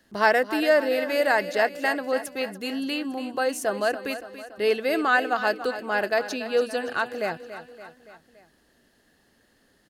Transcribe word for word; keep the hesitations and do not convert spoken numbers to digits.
भारतीय रेल्वे राज्यांतल्यान वचपी दिल्ली मुंबय समर्पीत रेल्वे मालवाहतूक मार्गाची येवजण आंखल्या.